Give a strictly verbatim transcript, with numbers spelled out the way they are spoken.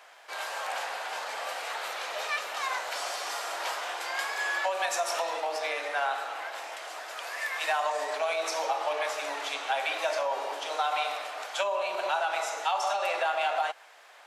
Poďme sa spolu pozrieť na finálovú trojicu a poďme si určiť aj víťazov. Určil nami Joe Lim, Aramis, Austrálie, dámy a páni.